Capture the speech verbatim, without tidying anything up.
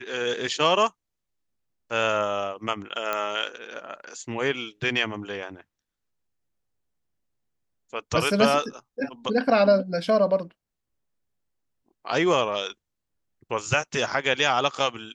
آه، اشاره. آه، ممل... آه، اسمه ايه، الدنيا ممليه يعني. بس فاضطريت الناس بقى. ب... في الاخر على الاشاره برضه. ايوه، وزعت حاجه ليها علاقه